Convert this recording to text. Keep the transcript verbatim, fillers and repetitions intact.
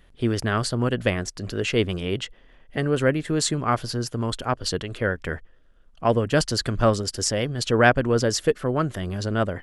He was now somewhat advanced into the shaving age, and was ready to assume offices the most opposite in character, although justice compels us to say Mister Rapid was as fit for one thing as another.